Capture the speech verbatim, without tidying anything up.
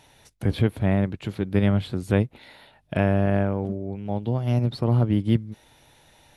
تكتشفها يعني، بتشوف الدنيا ماشية ازاي. آه والموضوع يعني بصراحة بيجيب